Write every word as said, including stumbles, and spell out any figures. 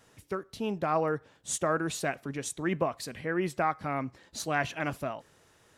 thirteen dollars starter set for just three bucks at harrys.com slash NFL.